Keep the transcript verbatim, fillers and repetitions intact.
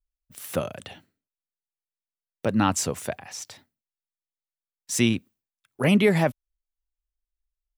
thud. But not so fast. See, reindeer have